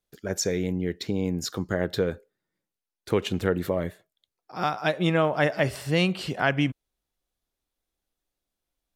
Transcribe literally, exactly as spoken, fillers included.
let's say, in your teens compared to touching thirty-five? Uh, I, you know, I, I think I'd be